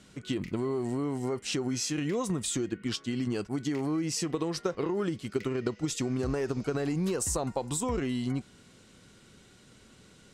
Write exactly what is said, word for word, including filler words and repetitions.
Вы, вы вообще, вы серьезно все это пишете или нет? Вы, вы, потому что ролики, которые, допустим, у меня на этом канале не сам обзор и не...